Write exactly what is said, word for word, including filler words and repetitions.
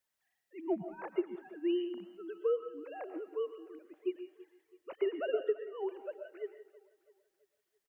Tengo un patio ahí donde puedo jugar, donde puedo jugar lo que quieras. Más sin embargo, te tengo una para la mesa.